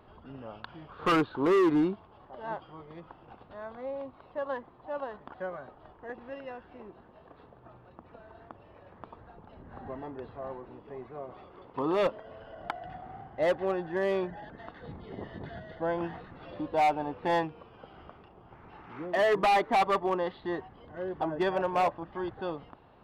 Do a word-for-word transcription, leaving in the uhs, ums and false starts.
No. First lady. What up? You know what I mean? Chillin', chillin'. Chillin'. First video shoot. But remember, this hard work when it pays off. But look, Apple in a Dream, spring two thousand ten. Everybody cop up on that shit. Everybody I'm giving them out for free too.